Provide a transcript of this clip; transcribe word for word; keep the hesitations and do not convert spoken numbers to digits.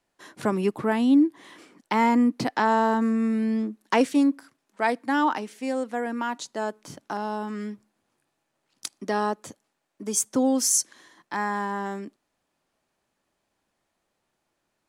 from Ukraine. And um, I think right now I feel very much that um, that these tools um,